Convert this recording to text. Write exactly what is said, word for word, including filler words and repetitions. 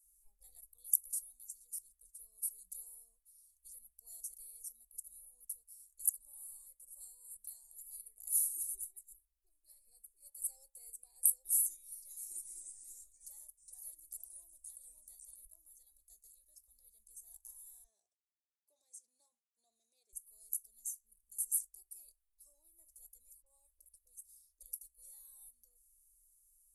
de hablar con las personas y yo, y pues yo soy yo y yo no puedo hacer eso, me cuesta mucho y es como, ay, por favor, ya deja de llorar. En plan, no, no te sabotees más, Sofi. Sí, ya, uh, ya, ya realmente ya, como a la mitad del libro, más de la mitad del libro es cuando ella empieza a como a decir, no, no me merezco esto, ne- necesito que Howie me trate mejor porque pues me lo estoy cuidando.